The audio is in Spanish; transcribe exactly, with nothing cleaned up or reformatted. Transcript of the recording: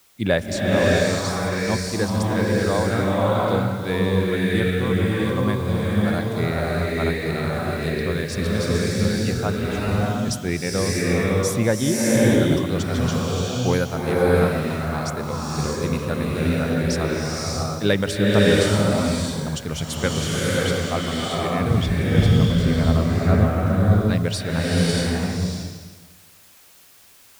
Y la decisión ahora es, no quieres gastar el dinero ahora, entonces lo invierto, lo lo meto para que para que dentro de seis meses, dentro de diez años, este dinero siga allí y en el mejor de los casos pueda también ganar más de lo de lo que inicialmente había pensado. La inversión también es un digamos que los expertos en dinero se empalman mucho dinero, si si no consiguen ganar un mercado, la inversión ahí es